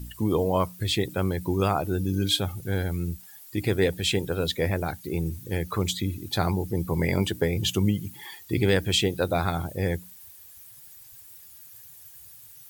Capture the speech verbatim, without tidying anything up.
ud over patienter med godartede lidelser. Det kan være patienter, der skal have lagt en kunstig tarmåbning på maven tilbage, en stomi. Det kan være patienter, der har